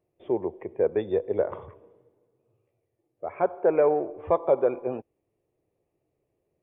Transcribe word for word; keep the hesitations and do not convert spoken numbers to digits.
أصوله الكتابية إلى آخره. فحتى لو فقد الإنسان